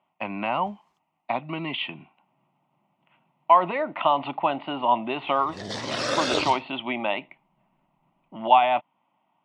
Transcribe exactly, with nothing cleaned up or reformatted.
And now, admonition. Are there consequences on this earth for the choices we make? Why